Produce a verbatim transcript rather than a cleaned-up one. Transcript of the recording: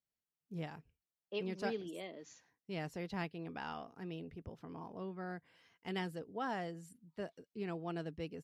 Yeah. It really ta- is. Yeah. So you're talking about, I mean, people from all over. And as it was, the, you know, one of the biggest